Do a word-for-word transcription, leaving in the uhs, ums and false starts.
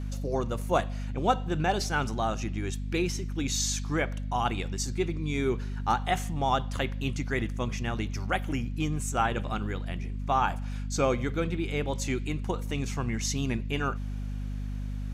for the foot. And what the Metasounds allows you to do is basically script audio. This is giving you uh, F mod type integrated functionality directly inside of Unreal Engine five. So you're going to be able to input things from your scene and inter